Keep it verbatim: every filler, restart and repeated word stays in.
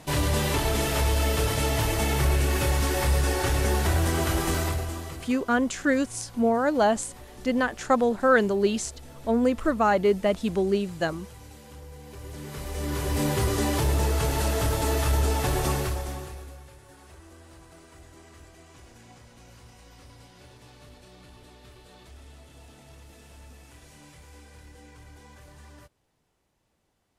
Few untruths, more or less, did not trouble her in the least, only provided that he believed them.